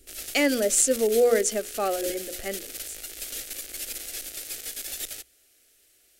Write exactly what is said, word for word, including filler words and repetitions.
Endless civil wars have followed independence.